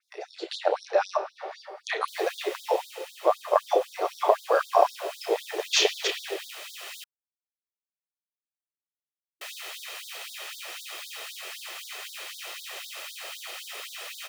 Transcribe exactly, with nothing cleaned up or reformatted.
you can't wait out. Particularly the people who are holding on hardware off and exchange.